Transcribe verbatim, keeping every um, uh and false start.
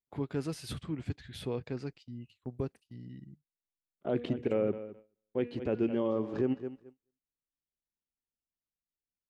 Kwakaza, c'est surtout le fait que ce soit Akaza qui, qui combatte, qui... Ah, qui t'a ouais, qui t'a donné euh, vraiment